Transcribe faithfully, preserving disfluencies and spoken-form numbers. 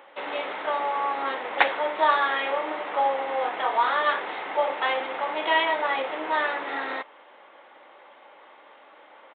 เย็นก่อนใจเข้าใจว่ามันโกรธแต่ว่าโกรธไปมันก็ไม่ได้อะไรขึ้นมานะ